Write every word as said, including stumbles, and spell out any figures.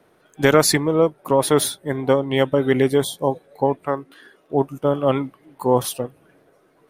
There are similar crosses in the nearby villages of Chawton, Woolton and Gorstone.